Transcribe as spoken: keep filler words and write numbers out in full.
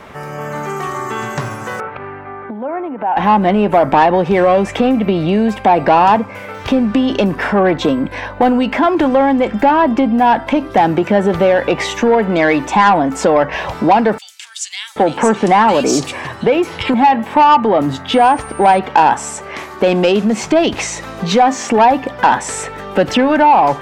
Learning about how many of our Bible heroes came to be used by God can be encouraging when we come to learn that God did not pick them because of their extraordinary talents or wonderful personalities. They had problems just like us. They made mistakes just like us. But through it all,